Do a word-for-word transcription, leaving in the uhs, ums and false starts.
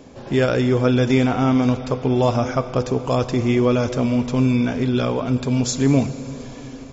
يا أيها الذين آمنوا اتقوا الله حق تقاته ولا تموتن إلا وأنتم مسلمون